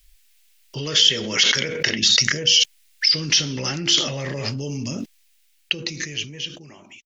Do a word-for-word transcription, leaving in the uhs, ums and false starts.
Les seues característiques són semblants a l'arròs bomba, tot i que és més econòmic.